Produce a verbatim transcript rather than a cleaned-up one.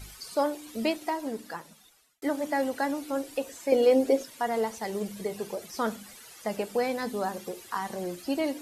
son beta-glucanos. Los beta-glucanos son excelentes para la salud de tu corazón, ya que pueden ayudarte a reducir el